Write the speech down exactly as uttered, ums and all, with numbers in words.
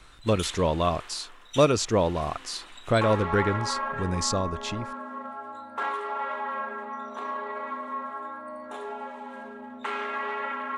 "Let us draw lots, let us draw lots," cried all the brigands when they saw the chief.